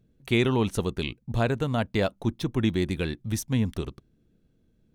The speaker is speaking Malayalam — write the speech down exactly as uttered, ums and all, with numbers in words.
കേരളോത്സവത്തിൽ ഭരതനാട്യ കുച്ചുപ്പുടി വേദികൾ വിസ്മയം തീർത്തു